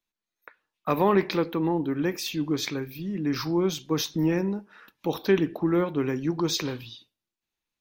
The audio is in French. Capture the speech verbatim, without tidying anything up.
Avant l'éclatement de l'ex-Yougoslavie, les joueuses bosniennes portaient les couleurs de la Yougoslavie.